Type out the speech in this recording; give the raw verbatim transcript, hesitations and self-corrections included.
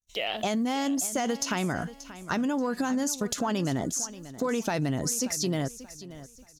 Yeah. And then yeah. set and a then timer. Set a timer. I'm going to work on this for twenty minutes, forty-five minutes, sixty minutes.